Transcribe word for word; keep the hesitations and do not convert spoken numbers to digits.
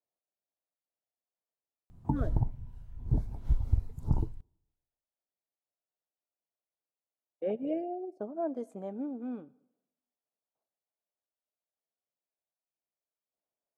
はい。ええ、そうなんですね。うんうん。